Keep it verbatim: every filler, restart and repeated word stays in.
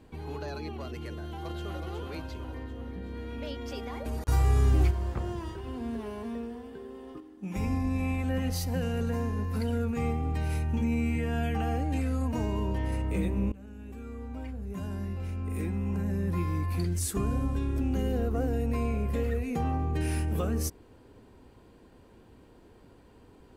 കൂടെ ഇറങ്ങി പോവാൻ നിൽക്കണ്ട, കുറച്ചുകൂടെ കുറച്ച് വെയിറ്റ് ചെയ്യും. വെയിറ്റ് ചെയ്താൽ നീലശലഭമേ നീയണയുമോ എന്നരുമയായി എന്നരികിൽ സ്വപ്നവനികയും വസ്